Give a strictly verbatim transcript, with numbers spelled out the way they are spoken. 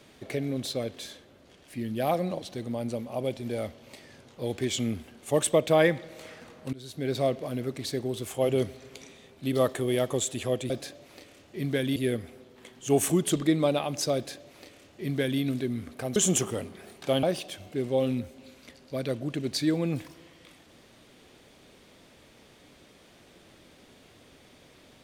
Wir kennen uns seit vielen Jahren aus der gemeinsamen Arbeit in der Europäischen Volkspartei. Und es ist mir deshalb eine wirklich sehr große Freude, lieber Kyriakos, dich heute in Berlin hier so früh zu Beginn meiner Amtszeit in Berlin und im Kanzleramt grüßen zu können. Dein Recht, wir wollen weiter gute Beziehungen